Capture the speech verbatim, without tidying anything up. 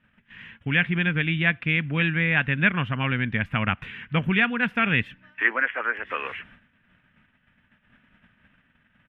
Julián Jiménez Velilla, que vuelve a atendernos amablemente hasta ahora. Don Julián, buenas tardes. Sí, buenas tardes a todos.